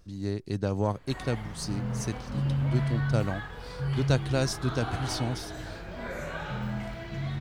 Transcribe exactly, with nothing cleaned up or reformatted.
billets et d'avoir éclaboussé cette ligue de ton talent, de ta classe, de ta puissance.